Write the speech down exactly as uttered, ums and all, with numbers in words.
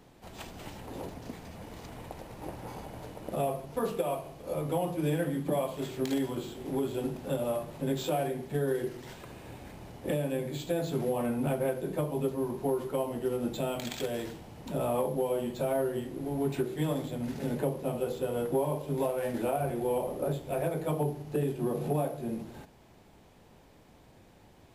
Uh, first off, uh, going through the interview process for me was was an, uh, an exciting period and an extensive one. And I've had a couple different reporters call me during the time and say, uh, "Well, are you tired? Are you, what's your feelings?" And, and a couple times I said, "Well, it's a lot of anxiety." Well, I, I had a couple days to reflect and.